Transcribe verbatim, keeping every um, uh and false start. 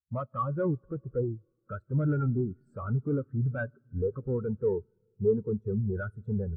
మా తాజా ఉత్పత్తిపై కస్టమర్ల నుండి సానుకూల ఫీడ్బ్యాక్ లేకపోవడంతో నేను కొంచెం నిరాశ చెందాను.